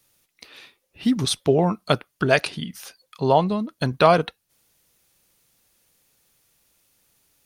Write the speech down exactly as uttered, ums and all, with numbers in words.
He was born at Blackheath, London and died at